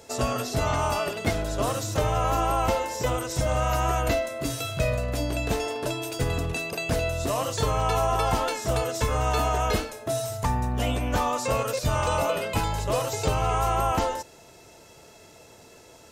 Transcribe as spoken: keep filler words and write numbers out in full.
Sorsal, sorsal, sorsal. Sorsal, sorsal. Linda sorsal, sorsal.